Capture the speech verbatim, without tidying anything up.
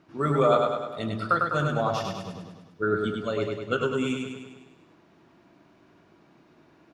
grew up in Kirkland, Washington, where he played Little League,